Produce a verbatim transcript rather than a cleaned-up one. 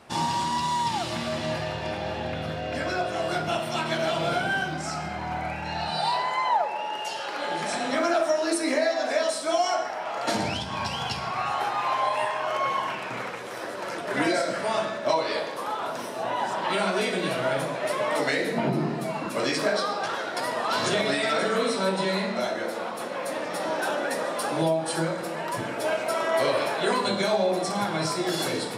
Oh, yeah. You're not leaving yet, right? Who, me? Or these guys? Jane Andrews, hi Jane. Alright, good. Long trip. Oh. You're on the go all the time, I see your Facebook.